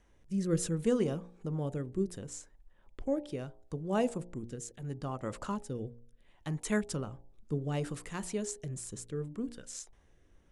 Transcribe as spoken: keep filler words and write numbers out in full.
These were Servilia, the mother of Brutus, Porcia, the wife of Brutus and the daughter of Cato, and Tertulla, the wife of Cassius and sister of Brutus.